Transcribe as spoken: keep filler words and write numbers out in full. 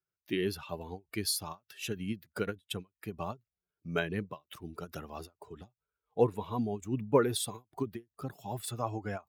تیز ہواؤں کے ساتھ شدید گرج چمک کے بعد میں نے باتھ روم کا دروازہ کھولا اور وہاں موجود بڑے سانپ کو دیکھ کر خوف زدہ ہو گیا۔